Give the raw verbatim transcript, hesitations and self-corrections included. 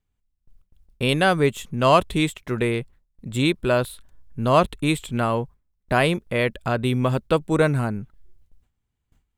ਇਨ੍ਹਾਂ ਵਿੱਚ north East today, ਜੀ ਪਲੱਸ, ਨੌਰਥ ਈਸਟ ਨਾਓ, ਟਾਈਮ ਏਟ ਆਦਿ ਮਹੱਤਵਪੂਰਨ ਹਨ।